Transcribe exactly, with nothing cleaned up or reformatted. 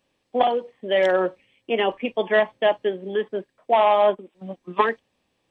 floats. There are, you know, people dressed up as Missus Claus, marching